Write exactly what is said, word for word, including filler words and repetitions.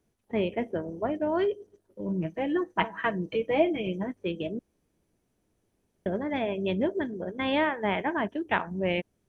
thì cái sự quấy rối những cái lúc bạo hành y tế này nó sẽ giảm nữa. Đó là nhà nước mình bữa nay á, là rất là chú trọng về